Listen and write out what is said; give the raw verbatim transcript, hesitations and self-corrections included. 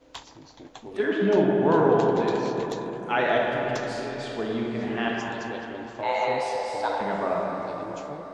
There's no world this I, I think exists where you can have something about